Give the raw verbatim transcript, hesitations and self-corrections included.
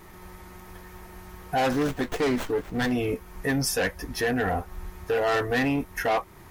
As is the case with many insect genera, there are many tropical